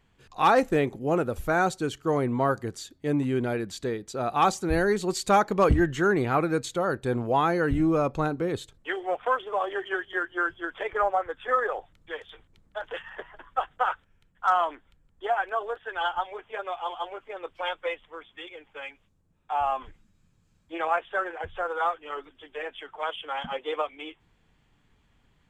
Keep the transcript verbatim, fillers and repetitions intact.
I think one of the fastest growing markets in the United States. Uh, Austin Aries, let's talk about your journey. How did it start, and why are you uh, plant-based? You, well, first of all, you're you're you're you're, you're taking all my material, Jason. um, yeah, no, listen, I, I'm with you on the I'm, I'm with you on the plant-based versus vegan thing. Um, you know, I started I started out, you know, to answer your question, I, I gave up meat